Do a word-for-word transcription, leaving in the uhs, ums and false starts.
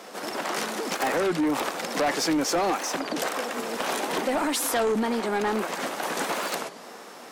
I heard you practicing the songs. There are so many to remember.